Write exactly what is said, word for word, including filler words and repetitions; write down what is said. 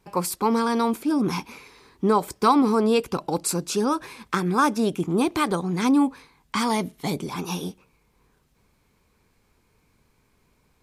ako v spomalenom filme. No v tom ho niekto odsotil a mladík nepadol na ňu, ale vedľa nej.